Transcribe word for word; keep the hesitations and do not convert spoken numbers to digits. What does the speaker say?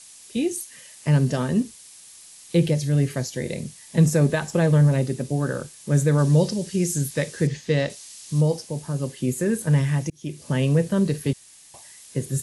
piece and I'm done, it gets really frustrating. And so that's what I learned when I did the border, was there were multiple pieces that could fit multiple puzzle pieces, and I had to keep playing with them to figure out, is this